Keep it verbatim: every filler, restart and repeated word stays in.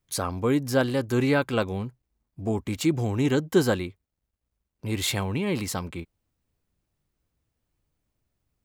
चांबळीत जाल्ल्या दर्याक लागून बोटीची भोंवडी रद्द जाली, निर्शेवणी आयली सामकी.